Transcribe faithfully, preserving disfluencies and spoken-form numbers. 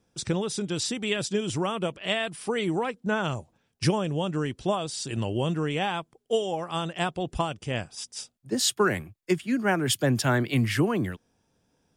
Can listen to C B S News Roundup ad-free right now. Join Wondery Plus in the Wondery app or on Apple Podcasts. This spring, if you'd rather spend time enjoying your